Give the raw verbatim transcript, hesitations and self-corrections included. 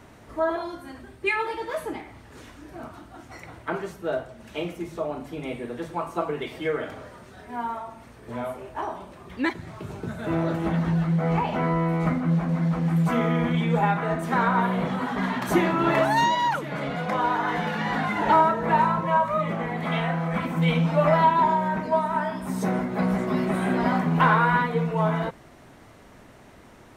clothes, and be a really good listener. I'm just the angsty, sullen teenager that just wants somebody to hear him. Oh, you know? Oh. Hey. Do you have the time to listen to wine about nothing and everything all at once? I am one of